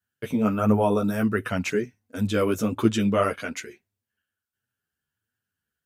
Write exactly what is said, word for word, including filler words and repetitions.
working on Ngunnawal and Ambri country, and Joe is on Kujungbara country.